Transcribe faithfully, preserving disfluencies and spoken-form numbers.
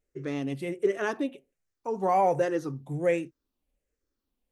advantage. And, and I think overall that is a great